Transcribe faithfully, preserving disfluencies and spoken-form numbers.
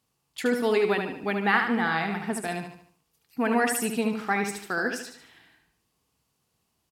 truthfully, when, when Matt and I, my husband, when we're seeking Christ first,